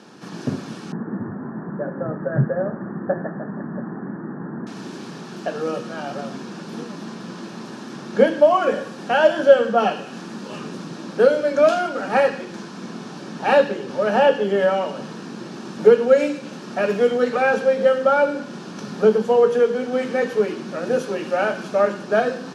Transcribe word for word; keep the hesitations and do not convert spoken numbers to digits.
Got something sat down? Had a rough night, huh? Good morning. How is everybody? Doom and gloom or happy? Happy. We're happy here, aren't we? Good week. Had a good week last week, everybody? Looking forward to a good week next week, or this week, right? Starts today.